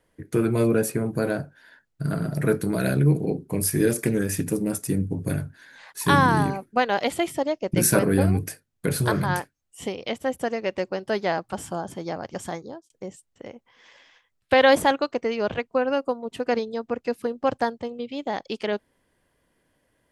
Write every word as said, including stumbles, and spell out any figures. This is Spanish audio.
de maduración para ah, retomar algo o consideras que necesitas más tiempo para Ah, seguir bueno, esta historia que te cuento, desarrollándote ajá, personalmente? sí, esta historia que te cuento ya pasó hace ya varios años, este, pero es algo que te digo, recuerdo con mucho cariño porque fue importante en mi vida y creo